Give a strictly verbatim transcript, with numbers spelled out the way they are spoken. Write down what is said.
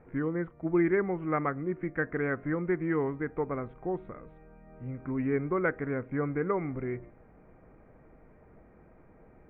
Descubriremos la magnífica creación de Dios de todas las cosas, incluyendo la creación del hombre,